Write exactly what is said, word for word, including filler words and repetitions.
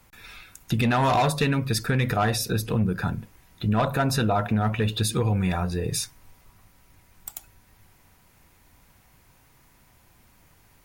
Die genaue Ausdehnung des Königreichs ist unbekannt, die Nordgrenze lag nördlich des Urmia-Sees.